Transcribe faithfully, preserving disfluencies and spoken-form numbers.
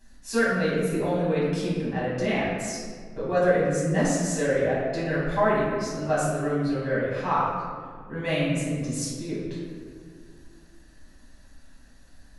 Certainly, it's the only way to keep them at a dance, but whether it is necessary at dinner parties, unless the rooms are very hot, remains in dispute.